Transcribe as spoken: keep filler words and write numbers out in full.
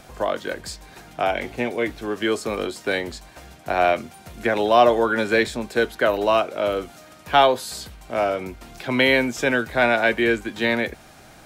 projects. Uh, and can't wait to reveal some of those things. Um, got a lot of organizational tips, got a lot of house um, command center kind of ideas that Janet